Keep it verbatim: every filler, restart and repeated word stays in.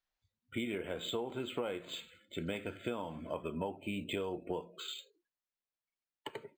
Peter has sold his rights to make a film of the Moki Joe books.